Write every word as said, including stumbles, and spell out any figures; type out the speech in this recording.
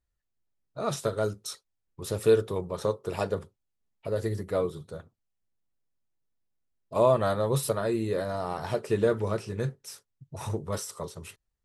اه اشتغلت وسافرت واتبسطت لحد ما لحد ما تيجي تتجوز وبتاع. اه انا انا بص، انا اي انا هات لي لاب وهات لي نت وبس خلاص امشي.